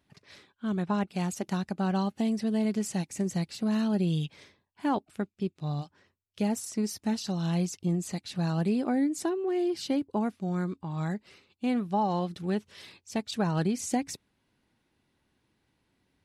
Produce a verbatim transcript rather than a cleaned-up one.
on my podcast, I talk about all things related to sex and sexuality, help for people, guests who specialize in sexuality or in some way, shape, or form are involved with sexuality, sex